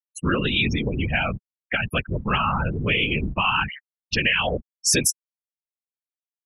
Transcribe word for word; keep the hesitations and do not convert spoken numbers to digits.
It's really easy when you have guys like LeBron and Wade and Bosh, Janelle, since